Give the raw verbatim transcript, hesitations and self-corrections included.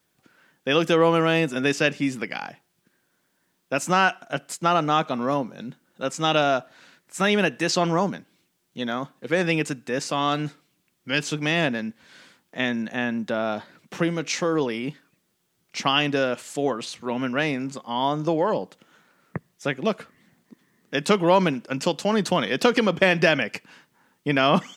They looked at Roman Reigns and they said he's the guy. That's not it's not a knock on Roman. That's not a it's not even a diss on Roman. You know, if anything, it's a diss on Vince McMahon and and and uh, prematurely trying to force Roman Reigns on the world. It's like, look, it took Roman until twenty twenty. It took him a pandemic, you know,